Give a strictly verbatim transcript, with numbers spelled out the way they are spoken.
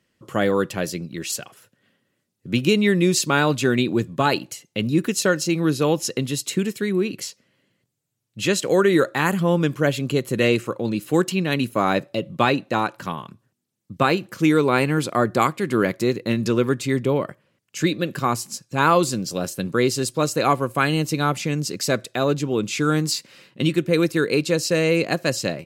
prioritizing yourself. Begin your new smile journey with Byte, and you could start seeing results in just two to three weeks. Just order your at-home impression kit today for only fourteen ninety-five at byte dot com. Byte clear aligners are doctor-directed and delivered to your door. Treatment costs thousands less than braces, plus they offer financing options, accept eligible insurance, and you could pay with your H S A, F S A.